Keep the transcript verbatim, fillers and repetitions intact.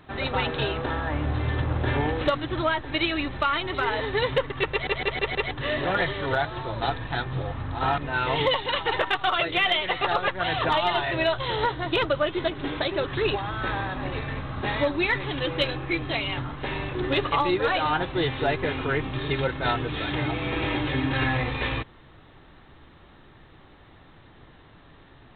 See, Winky. So this is the last video you find of us. You're going to Drexel, not Temple. Ah, um, no. Oh, I get it. Gonna die. I get it. Yeah, but what if he's like some psycho creep? Well, we're convincing of creeps right now. We have if all he was right. honestly a psycho creep, he would have found us by now.